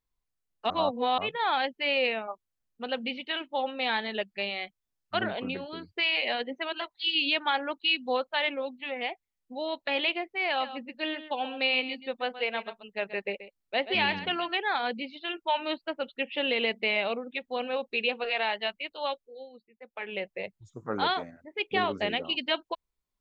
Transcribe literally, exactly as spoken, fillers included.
हाँ, वो भी ना ऐसे अ, मतलब डिजिटल फॉर्म में आने लग गए हैं। और बिल्कुल न्यूज बिल्कुल। से अ, जैसे मतलब कि ये मान लो कि बहुत सारे लोग जो है वो पहले कैसे फिजिकल फिजिकल फॉर्म फॉर्म में में न्यूज़पेपर्स न्यूज़पेपर्स लेना लेना पसंद पसंद करते करते थे, थे, वैसे ही वैसे आजकल लोग है ना डिजिटल फॉर्म में उसका सब्सक्रिप्शन ले लेते हैं और उनके फोन में वो पीडीएफ वगैरह आ जाती है, तो आप वो उसी से पढ़ लेते हैं। उसको पढ़ लेते हाँ, हैं। जैसे क्या बिल्कुल होता है सही ना कहा। कि जब